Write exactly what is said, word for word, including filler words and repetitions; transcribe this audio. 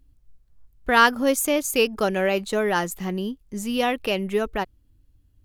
প্ৰাগ হৈছে চেক গণৰাজ্যৰ ৰাজধানী যি ইয়াৰ কেন্দ্ৰীয় প্ৰান্ত।